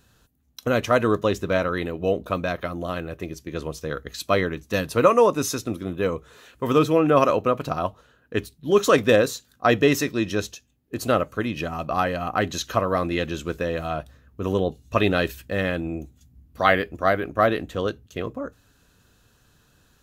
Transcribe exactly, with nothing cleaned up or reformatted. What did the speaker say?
And I tried to replace the battery, and it won't come back online. And I think it's because once they're expired, it's dead. So I don't know what this system's going to do. But for those who want to know how to open up a tile, it looks like this. I basically just, it's not a pretty job. I uh, I just cut around the edges with a uh, with a little putty knife and pried it and pried it and pried it until it came apart.